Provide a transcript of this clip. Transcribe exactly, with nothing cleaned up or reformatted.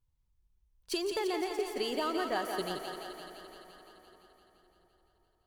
చింతలనచి శ్రీరామదాసుని